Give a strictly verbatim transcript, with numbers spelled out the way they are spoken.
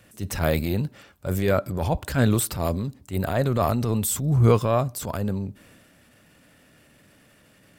Detail gehen, weil wir überhaupt keine Lust haben, den einen oder anderen Zuhörer zu einem